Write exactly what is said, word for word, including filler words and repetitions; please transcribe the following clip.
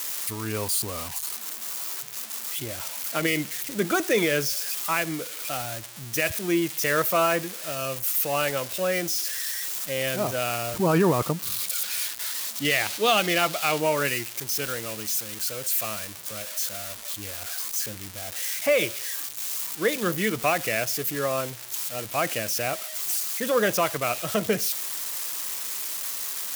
It's real slow. Yeah. I mean, the good thing is I'm uh, deathly terrified of flying on planes. And, oh. uh, well, you're welcome. Yeah. Well, I mean, I'm, I'm already considering all these things, so it's fine. But, uh, yeah, it's going to be bad. Hey, rate and review the podcast if you're on uh, the podcast app. Here's what we're going to talk about on this